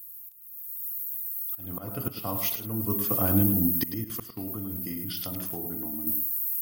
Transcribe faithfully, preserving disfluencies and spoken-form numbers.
Eine weitere Scharfstellung wird für einen um D verschobenen Gegenstand vorgenommen.